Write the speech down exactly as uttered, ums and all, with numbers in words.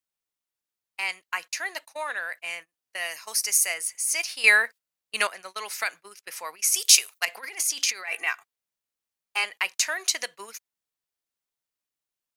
And I turn the corner, and the hostess says, "Sit here, you know, in the little front booth before we seat you. Like, we're going to seat you right now." And I turn to the booth